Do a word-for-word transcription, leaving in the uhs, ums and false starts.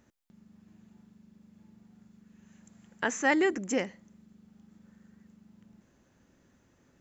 а салют где